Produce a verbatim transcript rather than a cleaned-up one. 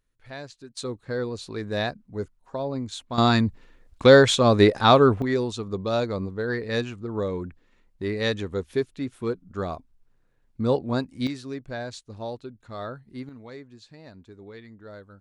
passed it so carelessly that, with crawling spine, Claire saw the outer wheels of the bug on the very edge of the road, the edge of a fifty-foot drop. Milt went easily past the halted car, even waved his hand to the waiting driver.